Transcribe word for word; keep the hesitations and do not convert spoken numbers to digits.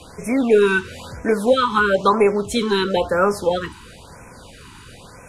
vu le, le voir dans mes routines matin, soir et